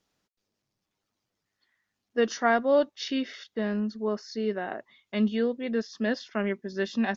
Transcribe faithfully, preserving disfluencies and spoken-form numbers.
The tribal chieftains will see that, and you will be dismissed from your position as